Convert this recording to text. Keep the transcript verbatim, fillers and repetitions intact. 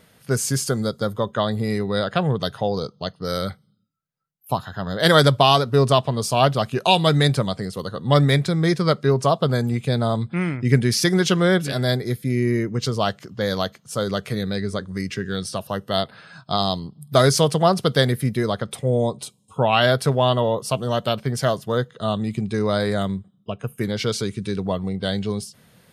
the system that they've got going here where I can't remember what they called it, like the fuck, I can't remember. Anyway, the bar that builds up on the side, like you, oh, momentum, I think is what they call it. Momentum meter that builds up, and then you can um mm. you can do signature moves, yeah. and then if you, which is like they're like so like Kenny Omega's like V trigger and stuff like that, um those sorts of ones. But then if you do like a taunt prior to one or something like that, I think is how it's work. Um, you can do a um like a finisher, so you could do the one winged angel